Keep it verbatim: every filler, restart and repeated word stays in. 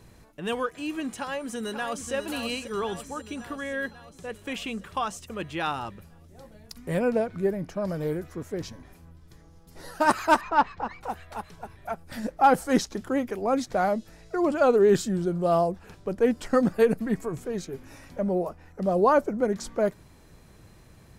And there were even times in the now seventy-eight-year-old's working career that fishing cost him a job. Ended up getting terminated for fishing. I fished the creek at lunchtime. There was other issues involved, but they terminated me for fishing. And my, and my wife had been expecting